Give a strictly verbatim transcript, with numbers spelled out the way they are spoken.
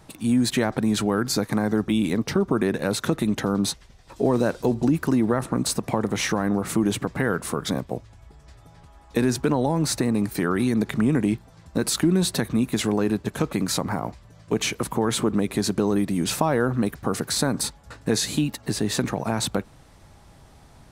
use Japanese words that can either be interpreted as cooking terms or that obliquely reference the part of a shrine where food is prepared, for example. It has been a long-standing theory in the community that Sukuna's technique is related to cooking somehow, which of course would make his ability to use fire make perfect sense, as heat is a central aspect.